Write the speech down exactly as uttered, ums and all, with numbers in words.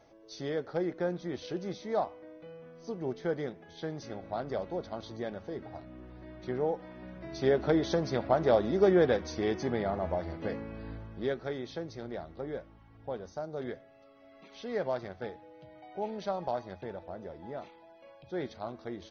企业可以根据实际需要，自主确定申请缓缴多长时间的费款。譬如，企业可以申请缓缴一个月的企业基本养老保险费，也可以申请两个月或者三个月。失业保险费、工伤保险费的缓缴一样，最长可以